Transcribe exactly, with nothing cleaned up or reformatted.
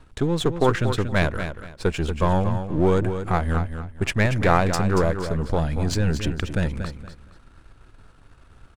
Tools are portions of matter, such as bone, wood, iron, which man guides and directs in applying his energy to things.